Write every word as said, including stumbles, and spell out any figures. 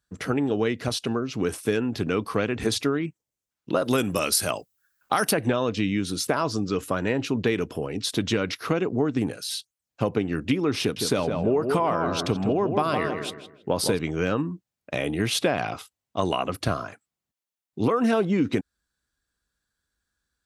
turning away customers with thin to no credit history? Let LendBuzz help. Our technology uses thousands of financial data points to judge creditworthiness, helping your dealership sell, sell more, more cars, cars to, to more, more buyers, buyers while saving them and your staff a lot of time. Learn how you can